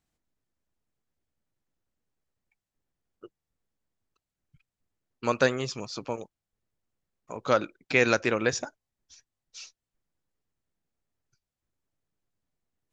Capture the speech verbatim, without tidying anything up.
Montañismo, supongo. ¿O cuál? ¿Qué, la tirolesa?